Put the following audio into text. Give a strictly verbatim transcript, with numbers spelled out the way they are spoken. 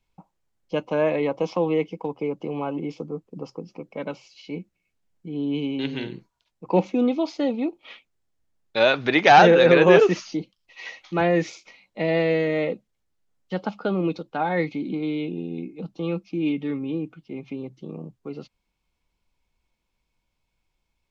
Já até, já até salvei aqui, coloquei, eu tenho uma lista do- das coisas que eu quero assistir. E Uhum. eu confio em você, viu? Ah, obrigado, Eu, eu vou agradeço. assistir. Mas é, já tá ficando muito tarde e eu tenho que dormir, porque, enfim, eu tenho coisas